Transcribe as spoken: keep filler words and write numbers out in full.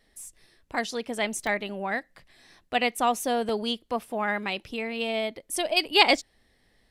partially because I'm starting work, but it's also the week before my period. So it, yeah, it's